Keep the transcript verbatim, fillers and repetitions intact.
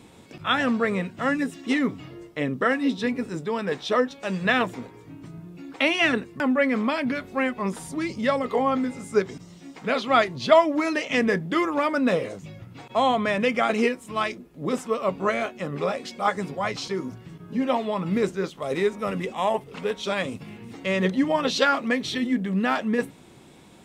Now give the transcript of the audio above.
I am bringing Ernest Pugh, and Bernice Jenkins is doing the church announcements. And I'm bringing my good friend from Sweet Yellow Corn, Mississippi. That's right, Joe Willie and the Deuteronomies. Oh man, they got hits like Whisper a Prayer and Black Stockings, White Shoes. You don't want to miss this right here. It's going to be off the chain. And if you want to shout, make sure you do not miss